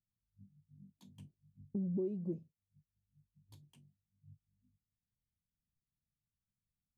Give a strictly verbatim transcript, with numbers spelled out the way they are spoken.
ụgbọ igwe